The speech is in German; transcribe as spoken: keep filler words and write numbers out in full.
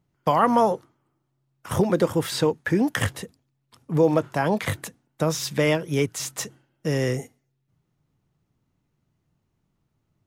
ein paar Mal kommt man doch auf so Punkte, wo man denkt, das wäre jetzt äh,